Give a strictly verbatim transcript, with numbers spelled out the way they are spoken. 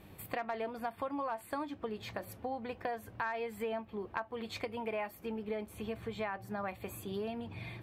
Trabalhamos na formulação de políticas públicas, a exemplo, a política de ingresso de imigrantes e refugiados na U F S M.